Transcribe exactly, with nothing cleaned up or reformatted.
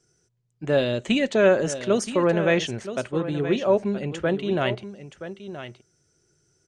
The theatre is closed for renovations but will be reopened in twenty nineteen.